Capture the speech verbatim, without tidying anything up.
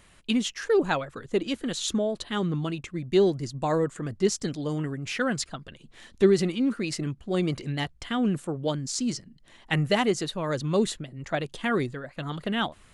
It is true, however, that if in a small town the money to rebuild is borrowed from a distant loan or insurance company, there is an increase in employment in that town for one season, and that is as far as most men try to carry their economic analysis.